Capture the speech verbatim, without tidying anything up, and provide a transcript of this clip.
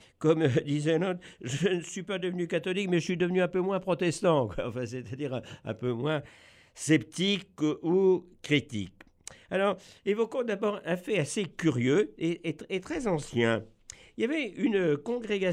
Comme disait un autre, je ne suis pas devenu catholique, mais je suis devenu un peu moins protestant, quoi. Enfin, c'est-à-dire un, un peu moins sceptique ou critique. Alors, évoquons d'abord un fait assez curieux et, et, et très ancien. Il y avait une congrégation